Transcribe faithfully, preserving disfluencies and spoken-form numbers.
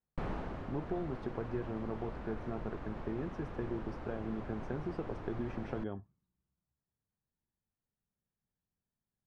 Мы полностью поддерживаем работу координатора конференции с целью выстраивания консенсуса по следующим шагам.